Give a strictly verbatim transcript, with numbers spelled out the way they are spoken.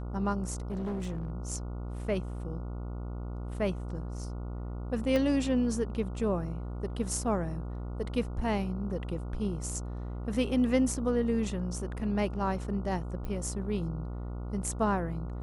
amongst illusions, faithful, faithless, of the illusions that give joy, that give sorrow, that give pain, that give peace, of the invincible illusions that can make life and death appear serene, inspiring,